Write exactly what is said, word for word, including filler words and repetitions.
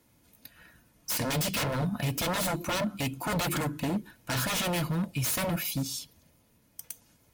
Ce médicament a été mis au point et co-développé par Regeneron et Sanofi.